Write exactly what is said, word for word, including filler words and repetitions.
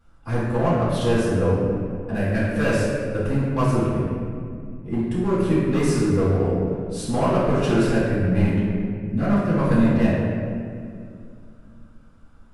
I had gone upstairs alone, and I confess the thing puzzled me. In two or three places in the wall, small apertures had been made, none of them of any depth.